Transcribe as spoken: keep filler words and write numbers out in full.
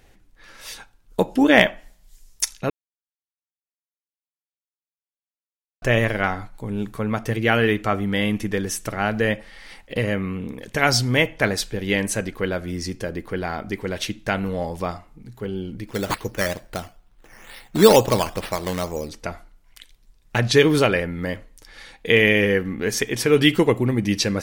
Oppure la terra con, con il materiale dei pavimenti, delle strade, ehm, trasmetta l'esperienza di quella visita, di quella, di quella città nuova, di, quel, di quella scoperta. Io ho provato a farlo una volta a Gerusalemme, e se, se lo dico qualcuno mi dice ma